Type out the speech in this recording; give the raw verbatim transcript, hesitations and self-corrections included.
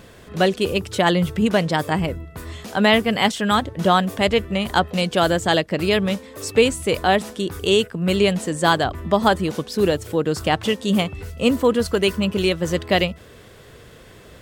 बल्कि एक चैलेंज भी बन जाता है। अमेरिकन एस्ट्रोनॉट डॉन पेटिट ने अपने चौदह साल करियर में स्पेस से अर्थ की एक मिलियन से ज्यादा बहुत ही खूबसूरत फोटोज कैप्चर की हैं। इन फोटोज को देखने के लिए विजिट करें